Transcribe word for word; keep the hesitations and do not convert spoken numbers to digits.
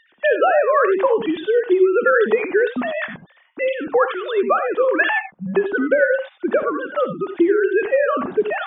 As I've already told you, sir, he was a very dangerous man. And unfortunately, by his own act, disembarrassed the government of the fears it had on his account.